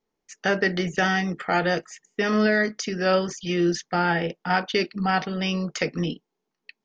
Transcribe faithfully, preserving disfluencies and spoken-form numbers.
other design products similar to those used by object modeling technique.